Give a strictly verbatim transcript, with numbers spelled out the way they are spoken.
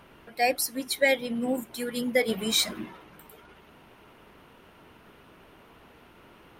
Prototypes which were removed during the revision.